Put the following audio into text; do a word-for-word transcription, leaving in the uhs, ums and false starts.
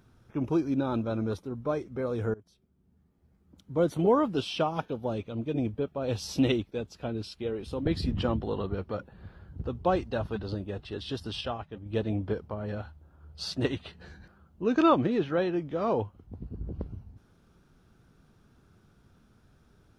completely non-venomous. Their bite barely hurts. But it's more of the shock of like, I'm getting bit by a snake that's kind of scary. So it makes you jump a little bit, but the bite definitely doesn't get you. It's just the shock of getting bit by a snake. Look at him, he is ready to go.